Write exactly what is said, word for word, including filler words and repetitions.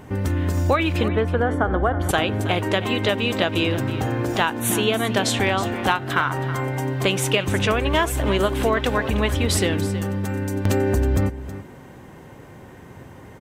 Or you can visit us on the website at w w w dot c m industrial dot com. Thanks again for joining us, and we look forward to working with you soon.